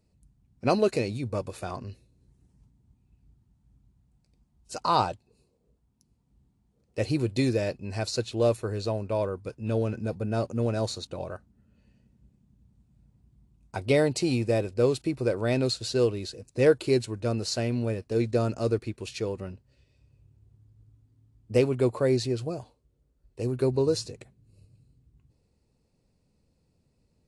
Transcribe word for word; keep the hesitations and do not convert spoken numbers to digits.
And I'm looking at you, Bubba Fountain. It's odd that he would do that and have such love for his own daughter, but no one, no, but no, no one else's daughter. I guarantee you that if those people that ran those facilities, if their kids were done the same way that they've done other people's children, they would go crazy as well. They would go ballistic.